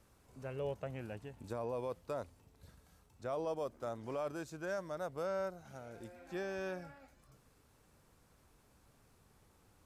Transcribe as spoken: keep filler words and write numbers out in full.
Jallovotdan keldi aka. Jallovotdan. Jallovotdan. Bularning ichida ham mana bir, ikki